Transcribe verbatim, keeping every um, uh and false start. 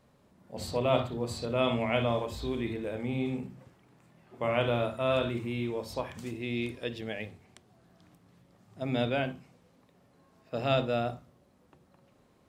والصلاة والسلام على رسوله الأمين وعلى آله وصحبه أجمعين. أما بعد، فهذا